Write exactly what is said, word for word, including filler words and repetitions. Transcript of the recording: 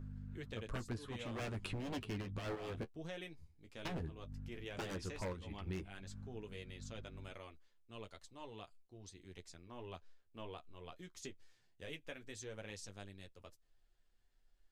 Yhteydet studioon. Puhelin, mikäli haluat kirjaimellisesti oman äänesi kuuluviin, niin soita numeroon nolla kaksi nolla kuusi yhdeksän nolla nolla nolla yksi. Ja internetin syövereissä välineet ovat